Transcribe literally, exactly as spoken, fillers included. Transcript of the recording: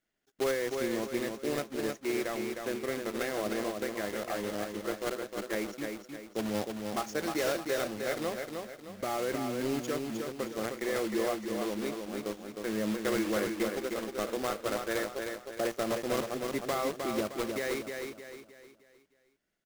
Pues si no tienes una, tienes que ir a un centro de internet o algo, no sé, que haya una impresora, porque ahí sí, como va a ser el día del día de la mujer, ¿no? Va a haber muchas, muchas personas, creo yo, haciendo lo mismo. Entonces tendríamos que averiguar el tiempo que se nos va a tomar para hacer eso, para estar más o menos anticipados y ya pues de ahí